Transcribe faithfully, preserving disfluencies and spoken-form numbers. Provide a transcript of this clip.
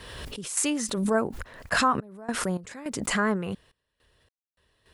He seized a rope, caught me roughly, and tried to tie me.